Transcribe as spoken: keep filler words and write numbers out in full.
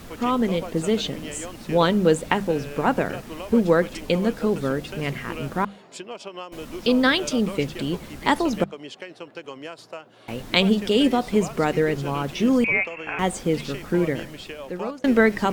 prominent positions. One was Ethel's brother, who worked in the covert Manhattan Project. In nineteen fifty, Ethel's brother and he gave up his brother-in-law, Julius, as his recruiter. The Rosenberg couple